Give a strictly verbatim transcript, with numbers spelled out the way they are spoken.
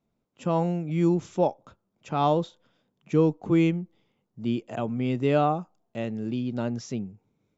Chong You Fook Charles Joaquim D'Almeida and Li Nanxing